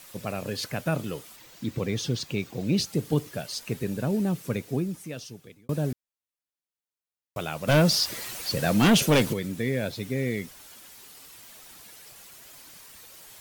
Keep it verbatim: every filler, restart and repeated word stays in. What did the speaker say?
para rescatarlo. Y por eso es que con este podcast, que tendrá una frecuencia superior al palabras, será más frecuente, así que